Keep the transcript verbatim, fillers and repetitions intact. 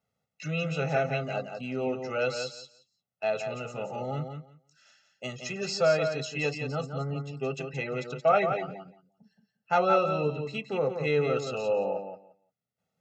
dreams of having an ideal dress as one of her own, and she decides that she has enough money to go to Paris to buy one. However, the people of Paris are